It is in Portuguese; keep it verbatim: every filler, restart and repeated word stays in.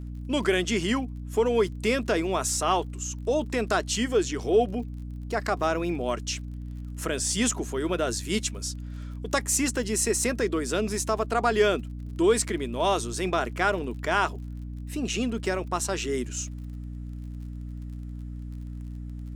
No Grande Rio, foram oitenta e um assaltos ou tentativas de roubo que acabaram em morte. Francisco foi uma das vítimas. O taxista de sessenta e dois anos estava trabalhando. Dois criminosos embarcaram no carro, fingindo que eram passageiros.